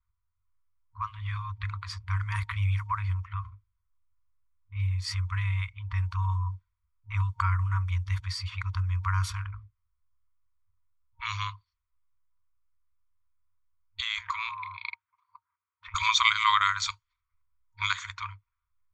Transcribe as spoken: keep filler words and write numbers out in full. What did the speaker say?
Cuando yo tengo que sentarme a escribir, por ejemplo, eh, siempre intento evocar un ambiente específico también para hacerlo. Ujú. ¿Y cómo, cómo sueles lograr eso en la escritura?